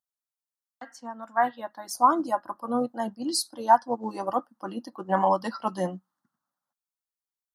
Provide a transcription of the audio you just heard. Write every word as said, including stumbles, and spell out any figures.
Швеція, Норвегія та Ісландія пропонують найбільш сприятливу у Європі політику для молодих родин.